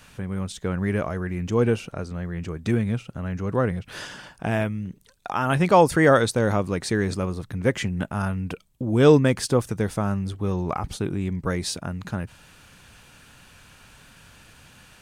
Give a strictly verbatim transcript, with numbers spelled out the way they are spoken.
if anybody wants to go and read it, I really enjoyed it, as in I really enjoyed doing it, and I enjoyed writing it. Um, and I think all three artists there have like serious levels of conviction and will make stuff that their fans will absolutely embrace and kind of